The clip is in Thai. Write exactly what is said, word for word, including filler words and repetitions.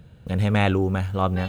งั้นให้แม่รู้ไหมรอบนี้